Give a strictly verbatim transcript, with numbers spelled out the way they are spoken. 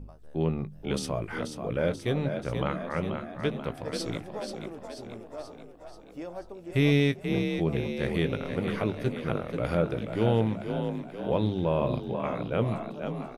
كون لصالحك، ولكن تمعن بالتفاصيل. هيك نكون انتهينا من حلقتنا لهذا اليوم، والله أعلم.